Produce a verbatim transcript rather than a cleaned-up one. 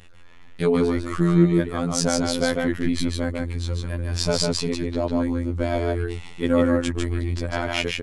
It was a crude and unsatisfactory piece of mechanism and necessitated doubling the battery in order to bring it into action.